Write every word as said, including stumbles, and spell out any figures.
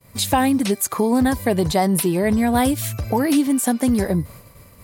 Find that's cool enough for the Gen Zer in your life, or even something you're